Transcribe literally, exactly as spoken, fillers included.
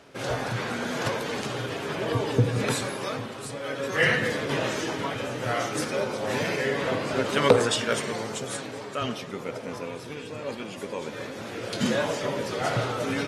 Gdzie mogę zasilać podłączyć? Tam ci go wetnę zaraz, wiesz, zaraz będziesz gotowy.